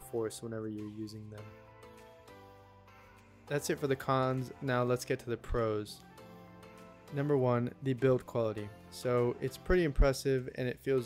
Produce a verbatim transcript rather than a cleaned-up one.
force whenever you're using them. That's it for the cons. Now let's get to the pros. Number one, the build quality. So it's pretty impressive and it feels